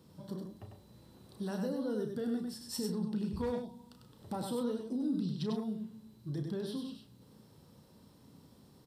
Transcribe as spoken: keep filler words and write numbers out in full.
La deuda de Pemex se duplicó, pasó de un billón de pesos